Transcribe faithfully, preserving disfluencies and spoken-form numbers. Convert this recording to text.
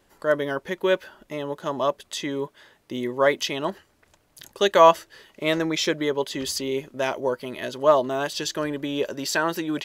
grabbing our pick whip, and we'll come up to the right channel, click off, and then we should be able to see that working as well. Now that's just going to be the sounds that you would